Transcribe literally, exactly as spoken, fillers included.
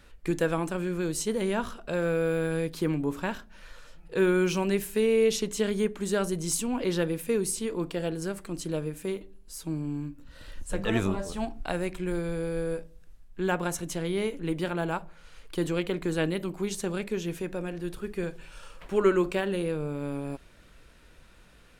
que tu avais interviewé aussi d'ailleurs, euh, qui est mon beau-frère. Euh, j'en ai fait chez Thirier plusieurs éditions et j'avais fait aussi au Kerelzov quand il avait fait son, sa collaboration avec le, la brasserie Thirier, les bières Lala, qui a duré quelques années. Donc oui, c'est vrai que j'ai fait pas mal de trucs pour le local et... Euh...